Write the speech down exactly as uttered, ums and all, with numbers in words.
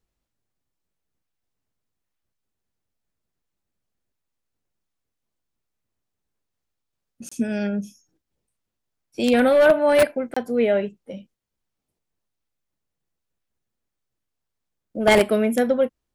Mm, si yo no duermo hoy es culpa tuya, ¿viste? Dale, comienza tú porque